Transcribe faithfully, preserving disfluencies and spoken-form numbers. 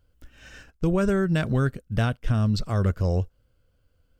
The weather network dot com's article,